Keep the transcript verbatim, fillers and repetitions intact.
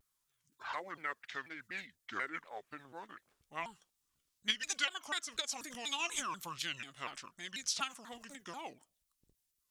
How inept can they be? Get it up and running. Well, maybe the Democrats have got something going on here in Virginia, Patrick. Maybe it's time for Hogan to go.